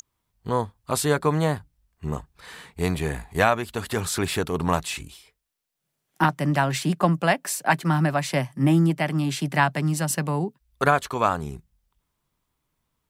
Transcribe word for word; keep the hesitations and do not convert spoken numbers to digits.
No, asi jako mě. No, jenže já bych to chtěl slyšet od mladších. A ten další komplex, ať máme vaše nejniternější trápení za sebou? Ráčkování.